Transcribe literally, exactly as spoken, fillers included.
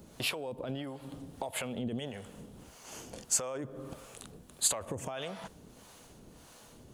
show up a new option in the menu. So you start profiling.